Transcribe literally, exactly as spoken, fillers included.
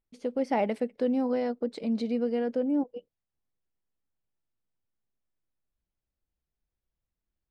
इससे कोई side effect तो नहीं होगा या कुछ इंजरी वगैरह तो नहीं होगी?